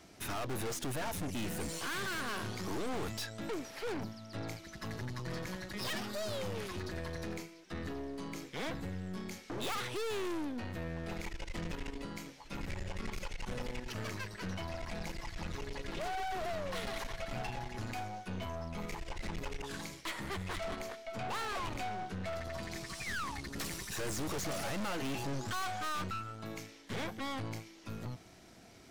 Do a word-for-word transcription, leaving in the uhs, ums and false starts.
Farbe wirst du werfen, Ethan? Ah! Rot. Yahoo! Yahoo! Versuch es noch einmal, Ethan. Aha.